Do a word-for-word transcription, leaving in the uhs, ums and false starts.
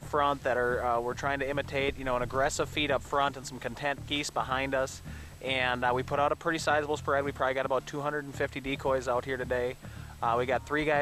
front that are uh, we're trying to imitate, you know, an aggressive feed up front and some content geese behind us. And uh, we put out a pretty sizable spread. We probably got about two hundred fifty decoys out here today. Uh, we got three guys